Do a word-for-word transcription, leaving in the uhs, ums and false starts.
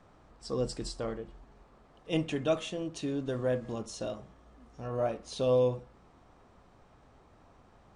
So let's get started. Introduction to the red blood cell. All right, so